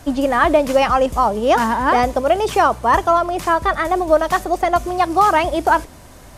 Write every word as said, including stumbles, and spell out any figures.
original dan juga yang olive oil. Uh-huh. Dan kemudian ini chopper, kalau misalkan Anda menggunakan satu sendok minyak goreng itu artinya